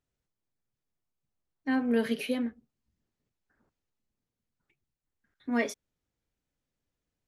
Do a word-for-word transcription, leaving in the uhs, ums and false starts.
Ah, le Requiem. Ouais.